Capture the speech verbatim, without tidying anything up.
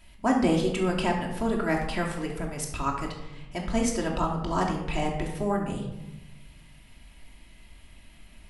One day he drew a cabinet photograph carefully from his pocket and placed it upon the blotting pad before me.